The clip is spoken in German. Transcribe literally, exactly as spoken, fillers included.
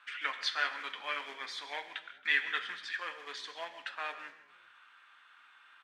Ich will auch zweihundert Euro Restaurantgut, nee, hundertfünfzig Euro Restaurantguthaben.